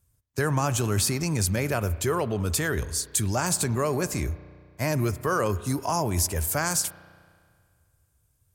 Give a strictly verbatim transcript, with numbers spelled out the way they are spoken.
Their modular seating is made out of durable materials to last and grow with you. And with Burrow, you always get fast,